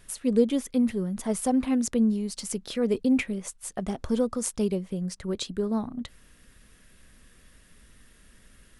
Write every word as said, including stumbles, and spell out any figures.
Religious influence has sometimes been used to secure the interests of that political state of things to which he belonged.